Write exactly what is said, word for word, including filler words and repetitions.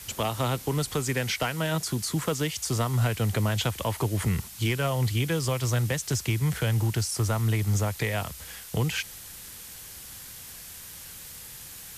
Sprache hat Bundespräsident Steinmeier zu Zuversicht, Zusammenhalt und Gemeinschaft aufgerufen. Jeder und jede sollte sein Bestes geben für ein gutes Zusammenleben, sagte er. Und